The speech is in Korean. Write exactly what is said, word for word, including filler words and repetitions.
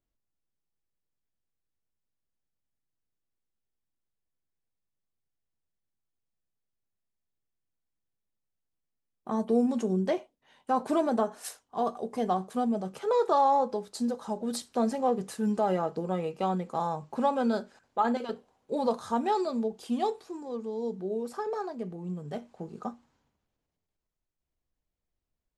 아, 너무 좋은데? 야, 그러면 나, 아, 오케이, 나, 그러면 나 캐나다 너 진짜 가고 싶다는 생각이 든다, 야, 너랑 얘기하니까. 그러면은, 만약에, 어, 나 가면은 뭐 기념품으로 뭐 살 만한 게 뭐 있는데? 거기가?